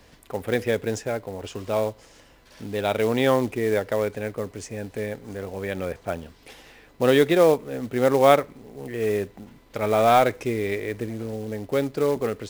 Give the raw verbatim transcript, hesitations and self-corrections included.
conferencia de prensa como resultado de la reunión que acabo de tener con el presidente del Gobierno de España. Bueno, yo quiero, en primer lugar, eh, trasladar que he tenido un encuentro con el presidente